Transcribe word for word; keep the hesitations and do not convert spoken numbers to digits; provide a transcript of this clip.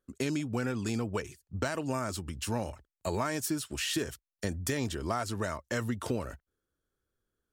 Emmy winner Lena Waithe. Battle lines will be drawn, alliances will shift, and danger lies around every corner.